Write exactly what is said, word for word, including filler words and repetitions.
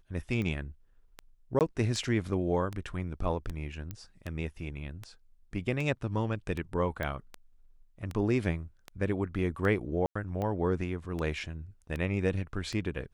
an Athenian, wrote the history of the war between the Peloponnesians and the Athenians, beginning at the moment that it broke out, and believing that it would be a great war and more worthy of relation than any that had preceded it.